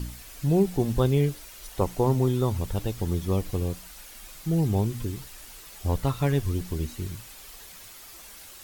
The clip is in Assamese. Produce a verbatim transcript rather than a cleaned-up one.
মোৰ কোম্পানীৰ ষ্টকৰ মূল্য হঠাতে কমি যোৱাৰ ফলত মোৰ মনটো হতাশাৰে ভৰি পৰিছিল।